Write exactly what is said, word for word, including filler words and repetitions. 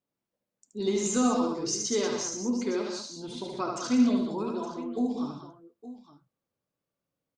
Les orgues stierces moqueurs ne sont pas très nombreux dans le Haut-Rhin.